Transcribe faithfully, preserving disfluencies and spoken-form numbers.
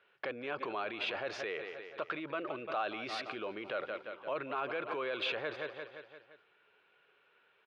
کنیا کماری شہر سے تقریباً انتالیس کلومیٹر اور ناگرکوئل شہر